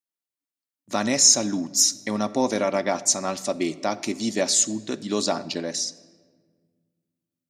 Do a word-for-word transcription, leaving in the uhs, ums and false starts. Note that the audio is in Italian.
Vanessa Lutz è una povera ragazza analfabeta che vive a sud di Los Angeles.